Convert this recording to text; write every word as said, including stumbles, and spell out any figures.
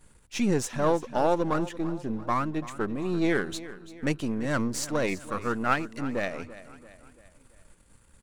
She has held all the Munchkins in bondage for many years, making them slave for her night and day.